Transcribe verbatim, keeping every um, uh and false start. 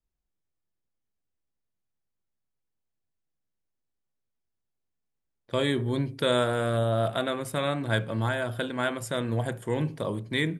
طيب وانت، انا مثلا هيبقى معايا، اخلي معايا مثلا واحد فرونت او اتنين،